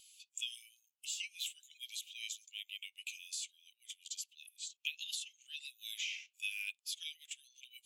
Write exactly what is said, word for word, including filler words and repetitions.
though he was frequently displeased with Magneto because Scarlet Witch was displeased. I also really wish that Scarlet Witch were a little bit